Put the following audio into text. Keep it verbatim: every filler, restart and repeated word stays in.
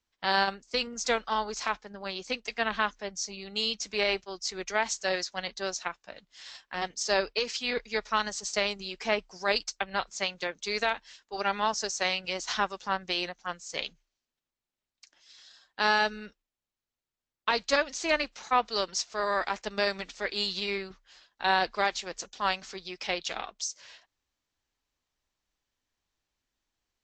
Um, things don't always happen the way you think they're going to happen, so you need to be able to address those when it does happen. Um, so if you, your plan is to stay in the U K, great. I'm not saying don't do that, but what I'm also saying is have a plan B and a plan C. Um, I don't see any problems for at the moment for E U uh, graduates applying for U K jobs.